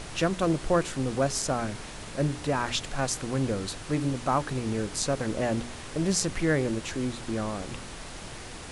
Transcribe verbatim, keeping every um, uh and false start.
jumped on the porch from the west side, and dashed past the windows, leaving the balcony near its southern end and disappearing in the trees beyond.